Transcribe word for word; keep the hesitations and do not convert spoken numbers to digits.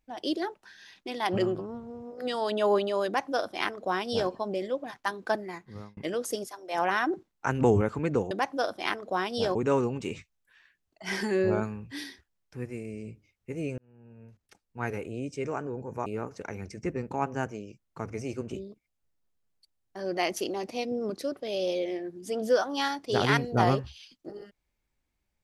là ít lắm. Nên là đừng có Vâng. nhồi, nhồi, nhồi bắt vợ phải ăn quá Dạ. nhiều, không đến lúc là tăng cân là Vâng. đến lúc sinh xong béo lắm. Ăn bổ là không biết đổ. Bắt vợ phải ăn quá Dạ, nhiều. Ôi đâu đúng không chị? Ừ. Vâng. Thôi thì thế thì ừm, ngoài để ý chế độ ăn uống của vợ thì nó sẽ ảnh hưởng trực tiếp đến con ra thì còn cái gì không chị? Ừ. Ừ, để chị nói thêm một chút về dinh dưỡng nhá. Thì Dạ, ăn dạ đấy, vâng. ừ,